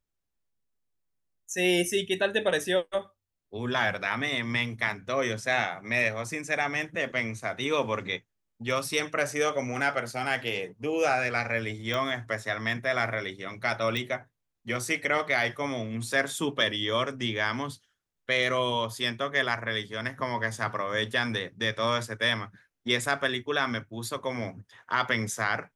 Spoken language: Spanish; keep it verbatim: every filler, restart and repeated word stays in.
Sí, sí, ¿qué tal te pareció? Uh, la verdad me, me encantó y o sea, me dejó sinceramente pensativo porque yo siempre he sido como una persona que duda de la religión, especialmente de la religión católica. Yo sí creo que hay como un ser superior, digamos, pero siento que las religiones como que se aprovechan de, de todo ese tema. Y esa película me puso como a pensar